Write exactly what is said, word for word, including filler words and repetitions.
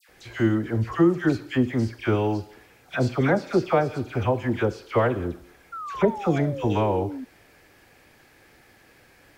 to improve your speaking skills and some exercises to help you get started, click the link below